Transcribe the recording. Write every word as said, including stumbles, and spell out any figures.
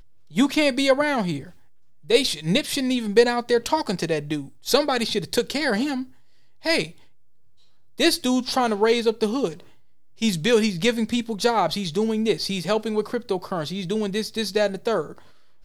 You can't be around here. They should, Nip shouldn't even been out there talking to that dude. Somebody should have took care of him. Hey, this dude's trying to raise up the hood. He's built, he's giving people jobs. He's doing this. He's helping with cryptocurrency. He's doing this, this, that, and the third.